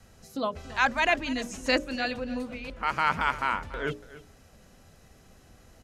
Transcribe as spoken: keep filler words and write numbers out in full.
flop. I'd rather be in a successful Hollywood movie. Ha ha ha ha.